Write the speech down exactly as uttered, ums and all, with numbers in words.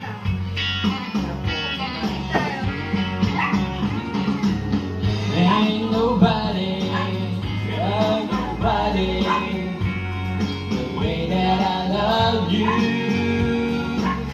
Ain't nobody, love nobody the way that I love you.